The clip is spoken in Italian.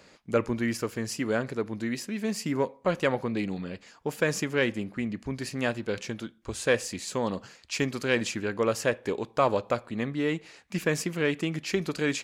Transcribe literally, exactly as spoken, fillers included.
dal punto di vista offensivo e anche dal punto di vista difensivo. Partiamo con dei numeri. Offensive rating, quindi punti segnati per cento possessi, sono centotredici virgola sette, ottavo attacco in N B A. Defensive rating centotredici